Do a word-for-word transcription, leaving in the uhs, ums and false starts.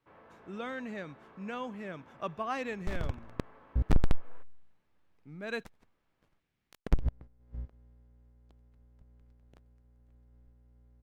Learn Him, know Him, abide in Him. Meditate.